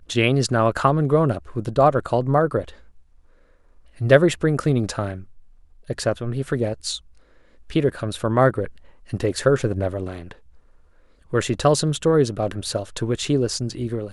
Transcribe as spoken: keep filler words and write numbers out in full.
Jane is now a common grown-up with a daughter called Margaret. And every spring cleaning time, except when he forgets, Peter comes for Margaret and takes her to the Neverland, where she tells him stories about himself to which he listens eagerly.